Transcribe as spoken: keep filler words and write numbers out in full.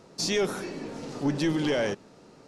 Всех удивляет